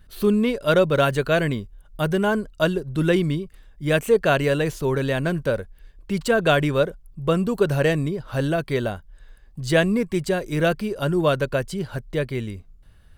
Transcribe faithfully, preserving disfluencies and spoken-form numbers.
सुन्नी अरब राजकारणी अदनान अल दुलैमी याचे कार्यालय सोडल्यानंतर तिच्या गाडीवर बंदूकधाऱ्यांनी हल्ला केला, ज्यांनी तिच्या इराकी अनुवादकाची हत्या केली.